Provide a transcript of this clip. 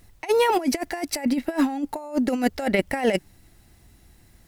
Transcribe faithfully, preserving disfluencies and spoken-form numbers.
Enye modzaka tsaɖiƒe xɔŋkɔwo dometɔ ɖeka le